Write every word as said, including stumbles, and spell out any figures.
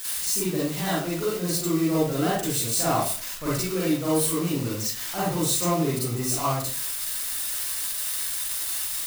Stephen, have the goodness to read all the letters yourself, particularly those from England. I hold strongly to this art.